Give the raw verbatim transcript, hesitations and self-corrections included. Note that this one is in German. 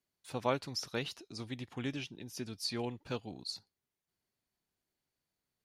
Verwaltungsrecht sowie die politischen Institutionen Perus.